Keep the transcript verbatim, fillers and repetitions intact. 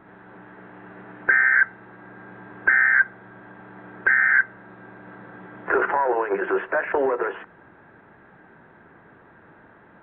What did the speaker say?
The following is a special weather